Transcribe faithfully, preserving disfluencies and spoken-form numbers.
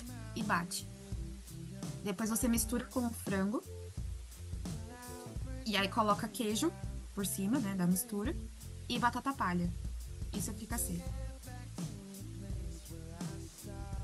e bate. Depois você mistura com o frango. E aí coloca queijo por cima, né, da mistura. E batata palha. Isso fica assim.